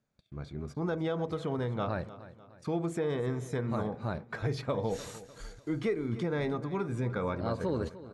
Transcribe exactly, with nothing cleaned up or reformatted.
しましたけど、そんな宮本少年が、はい、総武線沿線の会社を受ける受けないのところで前回終わりましたけど、あ、そうです。